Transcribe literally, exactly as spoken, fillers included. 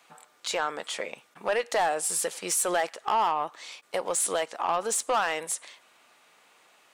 geometry. What it does is if you select all, it will select all the splines